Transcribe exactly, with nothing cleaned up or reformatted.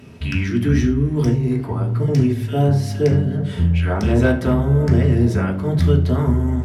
Qui joue toujours et quoi qu'on y fasse, jamais à temps mais à contre-temps.